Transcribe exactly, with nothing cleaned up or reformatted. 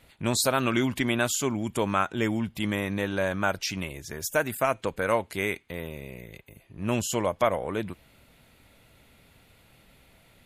non saranno le ultime in assoluto, ma le ultime nel Mar Cinese. Sta di fatto però che eh, non solo a parole...